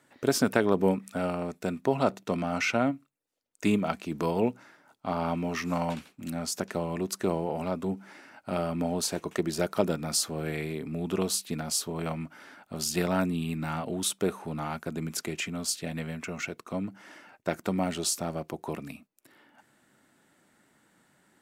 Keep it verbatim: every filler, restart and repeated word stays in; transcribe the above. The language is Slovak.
Presne tak, lebo ten pohľad Tomáša, tým, aký bol, a možno z takého ľudského ohľadu mohol sa ako keby zakladať na svojej múdrosti, na svojom vzdelaní, na úspechu, na akademickej činnosti a neviem čom všetkom, tak Tomáš zostáva pokorný.